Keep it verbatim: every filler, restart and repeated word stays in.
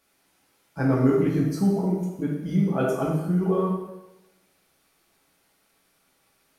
Einer möglichen Zukunft mit ihm als Anführer?